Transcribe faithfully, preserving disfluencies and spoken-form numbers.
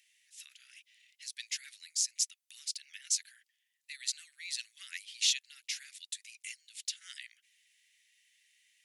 thought I, has been traveling since the Boston Massacre. There is no reason why he should not travel to the end of time.